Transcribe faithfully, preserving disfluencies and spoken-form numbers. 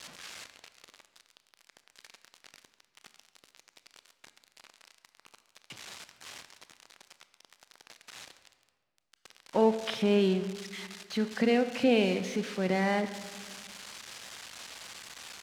Ok, yo creo que si fuera